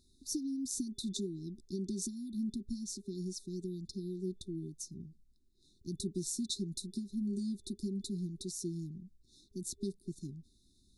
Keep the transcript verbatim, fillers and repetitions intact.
Absalom sent to Joab, and desired him to pacify his father entirely towards him, and to beseech him to give him leave to come to him to see him, and speak with him.